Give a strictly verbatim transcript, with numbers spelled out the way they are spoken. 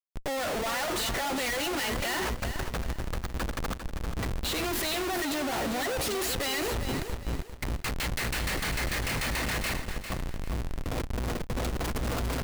For wild strawberry mica, so you can see I'm going to do about one teaspoon.